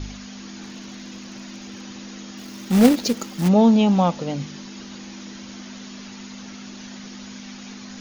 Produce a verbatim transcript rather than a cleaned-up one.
мультик молния маквин